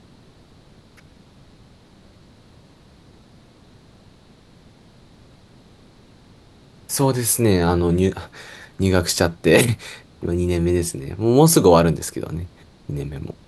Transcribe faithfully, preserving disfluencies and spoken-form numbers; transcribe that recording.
そうですね。あの、入、入学しちゃって今にねんめですね。もう、もうすぐ終わるんですけどね。にねんめも。